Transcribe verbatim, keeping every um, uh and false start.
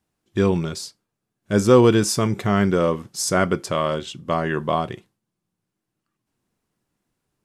illness, as though it is some kind of sabotage by your body.